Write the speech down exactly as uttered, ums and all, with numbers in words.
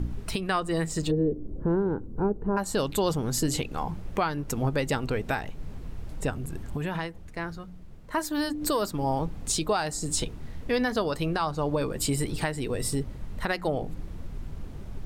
听到这件事就是啊啊，他是有做什么事情哦，不然怎么会被这样对待？这样子，我就还跟他说，他是不是做了什么奇怪的事情？因为那时候我听到的时候，我以为其实一开始以为是他在跟我